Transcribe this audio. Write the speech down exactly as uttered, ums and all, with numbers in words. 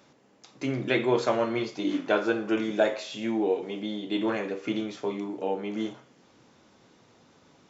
think let go of someone means they doesn't really likes you, or maybe they don't have the feelings for you, or maybe